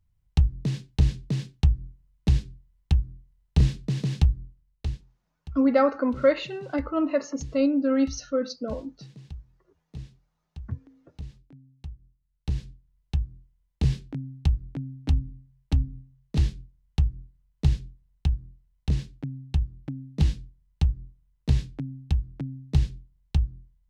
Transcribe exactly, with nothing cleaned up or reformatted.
Without compression, I couldn't have sustained the riff's first note.